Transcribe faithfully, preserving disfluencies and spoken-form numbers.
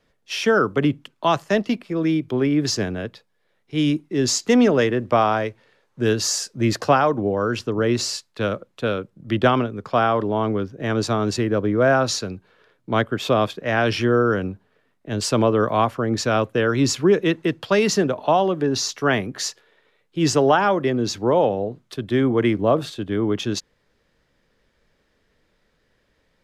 Sure, but he authentically believes in it. He is stimulated by this these cloud wars, the race to, to be dominant in the cloud, along with Amazon's A W S and Microsoft's Azure and and some other offerings out there. He's re- it, it plays into all of his strengths. He's allowed in his role to do what he loves to do, which is